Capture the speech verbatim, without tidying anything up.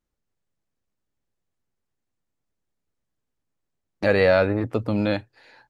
अरे यार, ये तो तुमने